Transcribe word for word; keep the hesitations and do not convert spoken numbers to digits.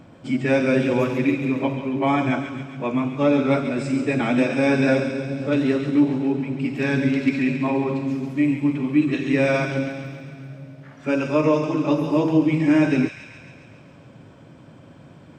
كتاب جواهري القرآن، ومن طلب مزيدا على هذا فليطلبه من كتاب ذكر الموت من كتب الإحياء. فالغرض الأظهر من هذا